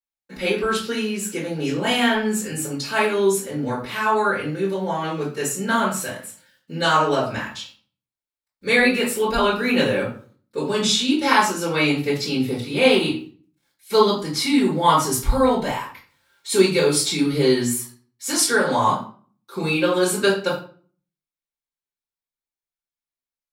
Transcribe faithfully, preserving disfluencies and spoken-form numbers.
Papers, please, giving me lands and some titles and more power and move along with this nonsense. Not a love match. Mary gets La Pellegrina, though, but when she passes away in fifteen fifty-eight, Philip the Second wants his pearl back. So he goes to his sister-in-law, Queen Elizabeth the